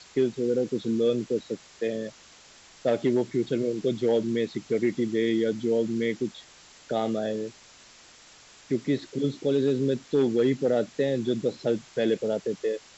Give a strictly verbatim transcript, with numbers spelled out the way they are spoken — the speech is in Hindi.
स्किल्स वगैरह कुछ लर्न कर सकते हैं, ताकि वो फ्यूचर में उनको जॉब में सिक्योरिटी दे या जॉब में कुछ काम आए। क्योंकि स्कूल्स कॉलेजेस में तो वही पढ़ाते हैं जो दस साल पहले पढ़ाते थे।